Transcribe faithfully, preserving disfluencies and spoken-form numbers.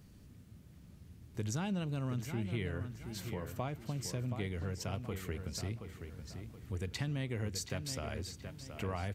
The design that I'm going to run through here is for a five point seven gigahertz output frequency with a ten megahertz step size derived